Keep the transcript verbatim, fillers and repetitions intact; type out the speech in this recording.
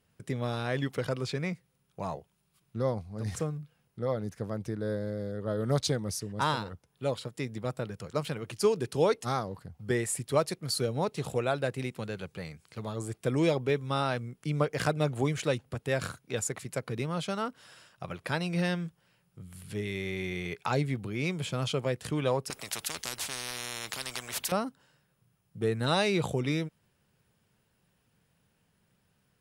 עם האליופ אחד לשני? וואו. לא. תומצון? לא, אני התכוונתי לרעיונות שהם עשו, מה זאת אומרת? לא, חשבתי, דיברת על דטרויט. לא משנה, בקיצור, דטרויט, בסיטואציות מסוימות, יכולה לדעתי להתמודד לפליין. כלומר, זה תלוי הרבה מה, אם אחד מהגבוהים שלה יתפתח, יעשה קפיצה קדימה השנה, אבל קנינגהם ואייבי בריאים, בשנה שעברה התחילו להראות קצת ניצוצות, עד שקנינגהם נפצע, בעיניי יכולים